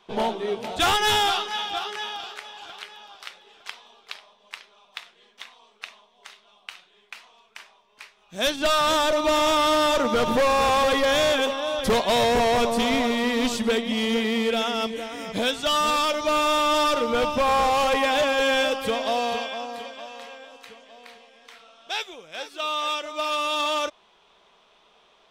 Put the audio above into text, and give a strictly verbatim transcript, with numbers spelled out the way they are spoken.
जाना هزار بار به پای تو آتیش بگیرم هزار بار به پای تو بگو هزار بار